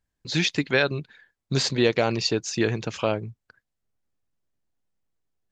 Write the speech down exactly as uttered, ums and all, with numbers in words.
süchtig werden, müssen wir ja gar nicht jetzt hier hinterfragen.